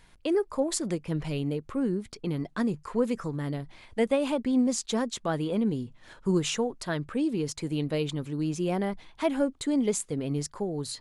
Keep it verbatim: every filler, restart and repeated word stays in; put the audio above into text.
In the course of the campaign, they proved, in an unequivocal manner, that they had been misjudged by the enemy, who a short time previous to the invasion of Louisiana had hoped to enlist them in his cause.